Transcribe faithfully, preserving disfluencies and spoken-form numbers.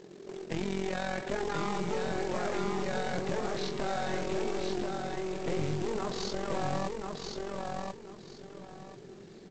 إياك نعبد وإياك نستعين اهدنا الصراط